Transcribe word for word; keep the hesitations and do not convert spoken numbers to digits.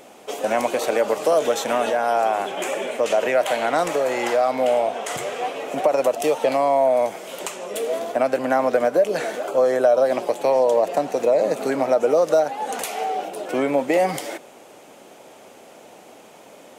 Tenemos que salir a por todas, porque si no ya los de arriba están ganando y llevamos un par de partidos que no, que no terminamos de meterle. Hoy la verdad que nos costó bastante otra vez, tuvimos la pelota, estuvimos bien.